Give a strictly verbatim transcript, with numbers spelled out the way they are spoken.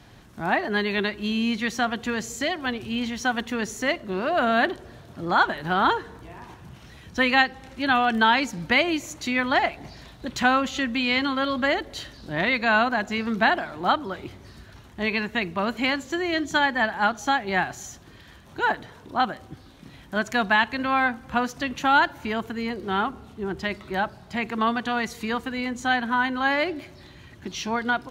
All right, and then you're gonna ease yourself into a sit. When you ease yourself into a sit, good. I love it, huh? Yeah. So you got, you know, a nice base to your leg. The toes should be in a little bit. There you go, that's even better, lovely. And you're gonna take both hands to the inside, that outside, yes. Good, love it. Now let's go back into our posting trot. Feel for the, no, you wanna take, yep, take a moment to always feel for the inside hind leg. Could shorten up